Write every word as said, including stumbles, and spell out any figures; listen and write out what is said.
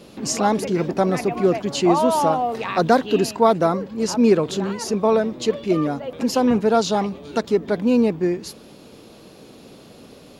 islamskich, aby tam nastąpiło odkrycie Jezusa, a dar, który składam, jest miro, czyli symbolem cierpienia. Tym samym wyrażam takie pragnienie, by